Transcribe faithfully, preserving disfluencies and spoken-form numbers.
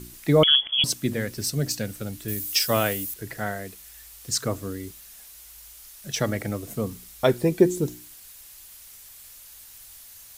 the audience must be there to some extent for them to try Picard, Discovery, and try to make another film. I think it's the